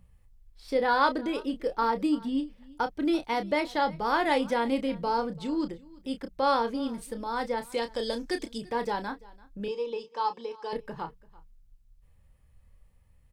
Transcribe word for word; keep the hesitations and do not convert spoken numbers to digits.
शराब दे इक आदी गी अपने ऐबै शा बाह्‌र आई जाने दे बावजूद इक भावहीन समाज आसेआ कलंकत कीता जाना मेरे लेई काबले करक हा।